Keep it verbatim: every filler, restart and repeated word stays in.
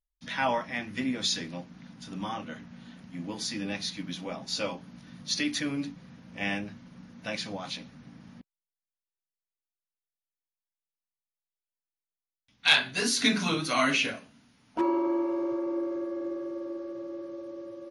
power and video signal to the monitor. You will see the Nextcube as well. So stay tuned, and thanks for watching. And this concludes our show.